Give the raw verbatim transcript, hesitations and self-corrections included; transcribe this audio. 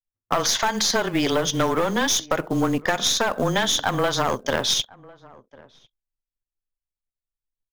Els fan servir les neurones per comunicar-se unes amb les altres.